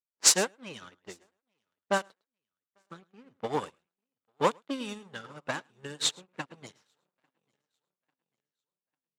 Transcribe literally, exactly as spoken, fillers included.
Certainly I do. But, my dear boy, what do you know about nursery governess?